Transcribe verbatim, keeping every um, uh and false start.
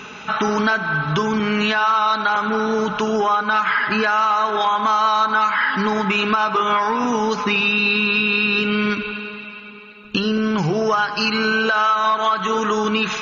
الدنيا نموت ونحيا وما نحن بمبعوثين إن هو إلا رجل